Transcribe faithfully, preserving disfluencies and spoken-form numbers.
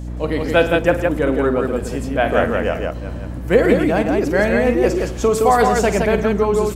Okay, because that's that depth we've got to worry about if it's hitting back. Right, right, yeah, yeah, yeah. Very good ideas, very good ideas. So as far as the second bedroom goes,